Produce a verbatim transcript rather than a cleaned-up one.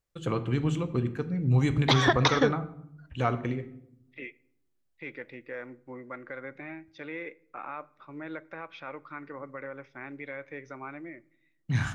तो चलो तुम ही पूछ लो, कोई दिक्कत नहीं, मूवी अपनी थोड़ी सी बंद कर देना फिलहाल के लिए। ठीक ठीक है ठीक है, हम मूवी बंद कर देते हैं, चलिए। आप, हमें लगता है आप शाहरुख खान के बहुत बड़े वाले फैन भी रहे थे एक जमाने में।